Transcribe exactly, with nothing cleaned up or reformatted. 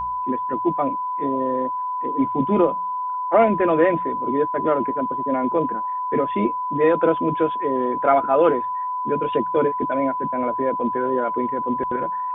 que les preocupan eh, el futuro, probablemente no de ENCE, porque ya está claro que se han posicionado en contra, pero sí de otros muchos eh, trabajadores de otros sectores que también afectan a la ciudad de Pontevedra y a la provincia de Pontevedra,